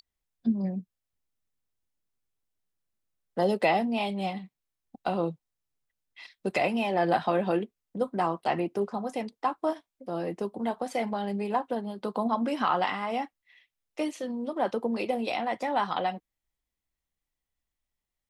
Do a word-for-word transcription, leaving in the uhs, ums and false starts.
Ừm. Để tui kể em nghe nha. Ừ. Tui kể nghe là là hồi hồi lúc lúc đầu tại vì tui không có xem TikTok á, rồi tui cũng đâu có xem Quang Linh Vlog cho nên tui cũng hổng biết họ là ai á. Cái xong lúc đầu tui cũng nghĩ đơn giản là chắc là họ làm